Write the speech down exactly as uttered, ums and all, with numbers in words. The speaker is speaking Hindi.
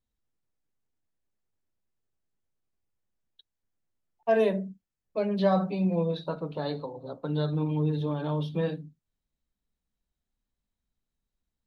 अरे पंजाबी मूवीज का तो क्या ही कहोगे आप। पंजाबी मूवीज जो है ना उसमें